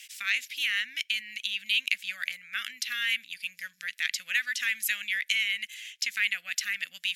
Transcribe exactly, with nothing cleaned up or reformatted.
five p.m. in the evening. If you're in Mountain Time, you can convert that to whatever time zone you're in to find out what time it will be